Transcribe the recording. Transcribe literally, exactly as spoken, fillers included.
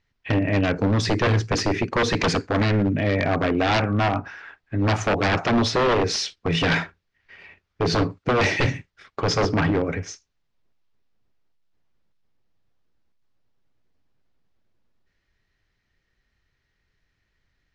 en, en algunos sitios específicos y que se ponen eh, a bailar una, en una fogata, no sé, es pues ya, son pues, cosas mayores.